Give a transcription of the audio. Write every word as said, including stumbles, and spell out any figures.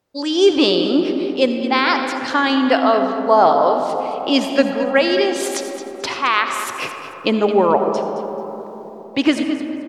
Believing in that kind of love is the greatest task in the world. Because